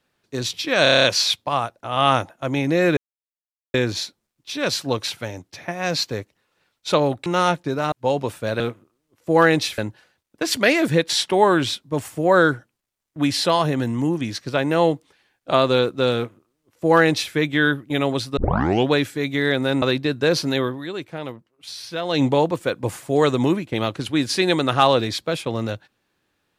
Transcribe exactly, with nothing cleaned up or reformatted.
is just spot on. I mean, it is just looks fantastic. So knocked it out. Boba Fett, a four-inch fin. This may have hit stores before we saw him in movies, because I know uh, the the four-inch figure, you know, was the rollaway figure, and then they did this, and they were really kind of selling Boba Fett before the movie came out, because we had seen him in the holiday special in the